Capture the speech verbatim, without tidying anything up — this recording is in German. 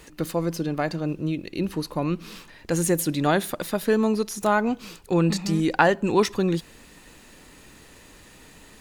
Bevor wir zu den weiteren Infos kommen, das ist jetzt so die Neuverfilmung sozusagen und mhm. die alten ursprünglich